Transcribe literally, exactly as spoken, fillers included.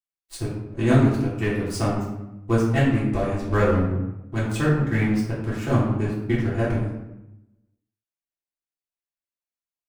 So the youngest of Jacob's sons was envied by his brethren when certain dreams had foreshown his future happiness.